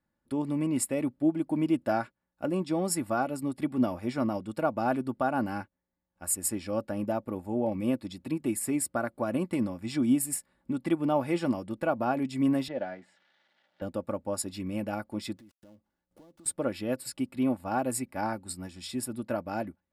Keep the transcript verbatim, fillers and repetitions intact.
no Ministério Público Militar, além de onze varas no Tribunal Regional do Trabalho do Paraná. A C C J ainda aprovou o aumento de trinta e seis para quarenta e nove juízes no Tribunal Regional do Trabalho de Minas Gerais. Tanto a proposta de emenda à Constituição quanto os projetos que criam varas e cargos na Justiça do Trabalho